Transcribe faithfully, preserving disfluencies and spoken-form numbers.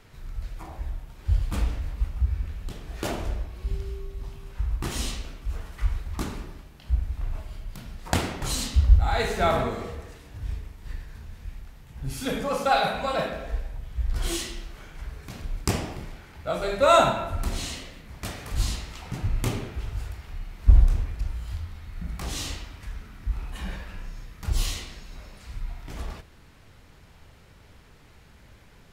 Nice job, Louis. Shit, what's that? What it? Tá acertando?